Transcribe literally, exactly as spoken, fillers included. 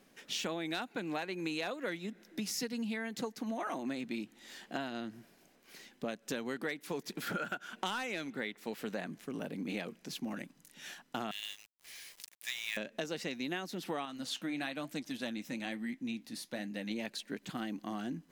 showing up and letting me out, or you'd be sitting here until tomorrow, maybe. Uh, but uh, we're grateful. To, I am grateful for them for letting me out this morning. Uh, the, uh, as I say, the announcements were on the screen. I don't think there's anything I re- need to spend any extra time on.